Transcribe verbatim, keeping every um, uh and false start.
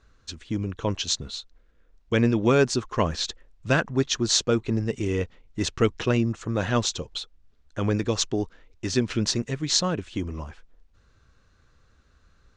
of human consciousness, when in the words of Christ, that which was spoken in the ear is proclaimed from the housetops, and when the gospel is influencing every side of human life.